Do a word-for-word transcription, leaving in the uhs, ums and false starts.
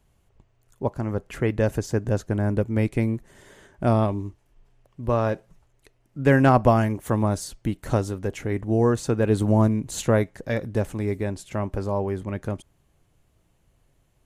what kind of a trade deficit that's going to end up making. Um, but they're not buying from us because of the trade war. So that is one strike uh, definitely against Trump, as always, when it comes